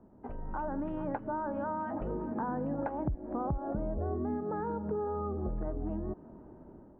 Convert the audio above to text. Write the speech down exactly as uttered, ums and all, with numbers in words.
All of me is all yours. Are you ready for rhythm in my blues? Every